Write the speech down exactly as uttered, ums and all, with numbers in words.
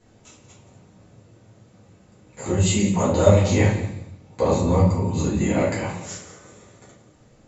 включи подарки по знаку зодиака